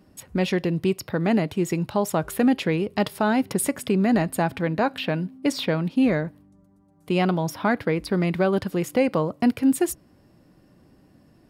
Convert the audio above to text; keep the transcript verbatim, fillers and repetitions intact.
measured in beats per minute using pulse oximetry at five to sixty minutes after induction, is shown here. The animal's heart rates remained relatively stable and consistent.